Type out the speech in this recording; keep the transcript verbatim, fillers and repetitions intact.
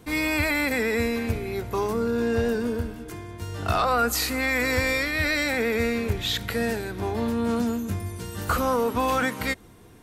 আছিস কেমন খবর কি